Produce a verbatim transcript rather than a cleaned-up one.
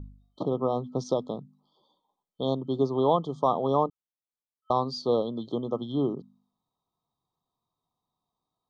kilograms per second. And because we want to find, we want to answer in the unit of use.